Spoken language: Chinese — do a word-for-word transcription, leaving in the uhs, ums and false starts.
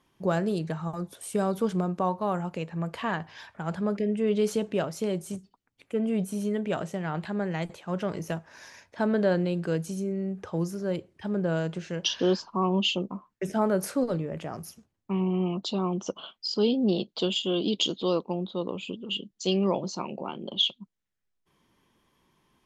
管理，然后需要做什么报告，然后给他们看，然后他们根据这些表现基，根据基金的表现，然后他们来调整一下他们的那个基金投资的，他们的就是持仓是吗？持仓的策略这样子。嗯，这样子，所以你就是一直做的工作都是就是金融相关的，是吗？